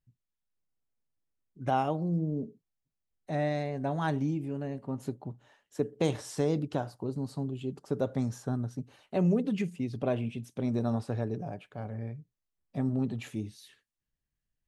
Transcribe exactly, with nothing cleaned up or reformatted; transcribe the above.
Dá um, é, dá um alívio, né? Quando você, co- você percebe que as coisas não são do jeito que você está pensando, assim. É muito difícil para a gente desprender da nossa realidade, cara. É, é muito difícil.